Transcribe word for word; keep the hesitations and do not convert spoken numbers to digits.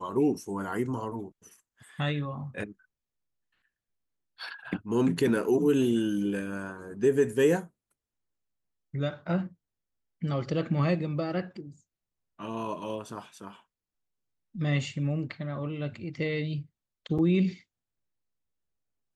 معروف، هو لعيب معروف. ايوه. آه، ممكن اقول آه، ديفيد فيا. لا، انا قلت لك مهاجم بقى، ركز. اه اه صح صح. ماشي، ممكن اقول لك ايه تاني؟ طويل.